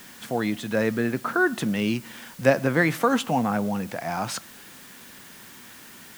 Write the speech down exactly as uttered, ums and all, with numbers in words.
for you today, but it occurred to me that the very first one I wanted to ask